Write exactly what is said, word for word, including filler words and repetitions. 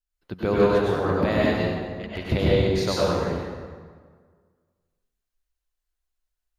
The buildings were abandoned and decaying somewhere.